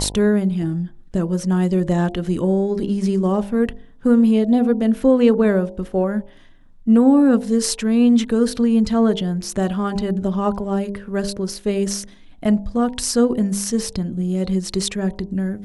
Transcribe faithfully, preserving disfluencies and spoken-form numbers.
stir in him that was neither that of the old, easy Lawford, whom he had never been fully aware of before, nor of this strange, ghostly intelligence that haunted the hawk-like, restless face and plucked so insistently at his distracted nerves.